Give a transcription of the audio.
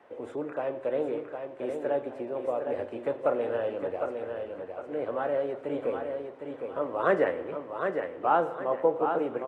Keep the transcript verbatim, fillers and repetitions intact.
उसूल कायम करेंगे कि इस तरह की चीज़ों को आपने हकीकत पर लेना है या मजाज लेना है या मजाज नहीं, हमारे यहाँ ये तरीके हैं, ये तरीके हम वहाँ जाएंगे, हम वहाँ जाएंगे। बाज़ मौक़ों के ऊपर